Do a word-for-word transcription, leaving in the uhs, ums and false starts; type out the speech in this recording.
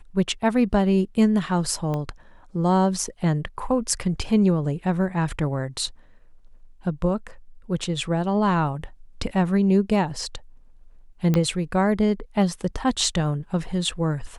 which everybody in the household loves and quotes continually ever afterwards. A book which is read aloud to every new guest and is regarded as the touchstone of his worth.